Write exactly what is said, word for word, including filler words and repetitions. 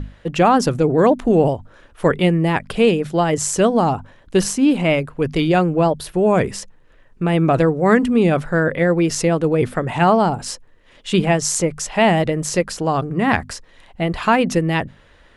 the jaws of the whirlpool, for in that cave lies Scylla, the sea hag with the young whelp's voice. My mother warned me of her ere we sailed away from Hellas. She has six head and six long necks, and hides in that